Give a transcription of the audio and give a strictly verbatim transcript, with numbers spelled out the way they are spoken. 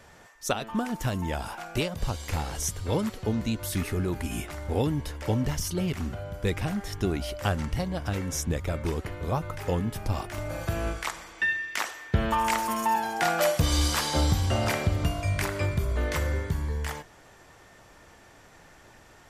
Sag mal, Tanja, der Podcast rund um die Psychologie, rund um das Leben. Bekannt durch Antenne eins Neckarburg Rock und Pop.